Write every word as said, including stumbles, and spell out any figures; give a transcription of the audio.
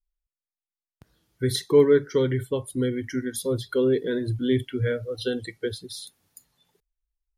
Vesicle retro reflux may be treated surgically and is believed to have a genetic basis.